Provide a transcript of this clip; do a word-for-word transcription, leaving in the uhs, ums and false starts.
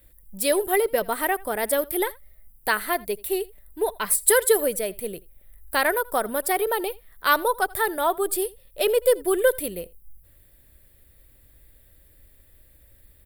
ଯେଉଁଭଳି ବ୍ୟବହାର କରାଯାଉଥିଲା, ତାହା ଦେଖି ମୁଁ ଆଶ୍ଚର୍ଯ୍ୟ ହୋଇଯାଇଥିଲି, କାରଣ କର୍ମଚାରୀମାନେ ଆମ କଥା ନ ବୁଝି ଏମିତି ବୁଲୁଥିଲେ।